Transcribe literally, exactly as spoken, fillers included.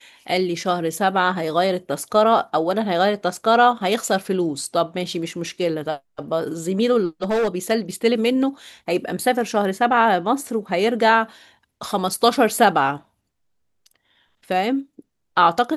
قال لي شهر سبعة هيغير التذكرة. أولا هيغير التذكرة هيخسر فلوس، طب ماشي مش مشكلة. طب زميله اللي هو بيسل بيستلم منه هيبقى مسافر شهر سبعة مصر وهيرجع خمستاشر سبعة، فاهم؟ أعتقد